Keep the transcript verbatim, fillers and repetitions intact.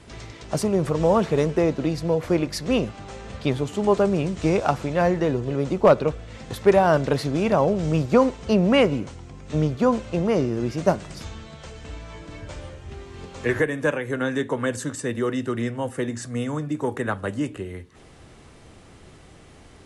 Así lo informó el gerente de turismo Félix Mío, quien sostuvo también que a final del dos mil veinticuatro esperan recibir a un millón y medio, millón y medio de visitantes. El gerente regional de Comercio Exterior y Turismo Félix Mío indicó que Lambayeque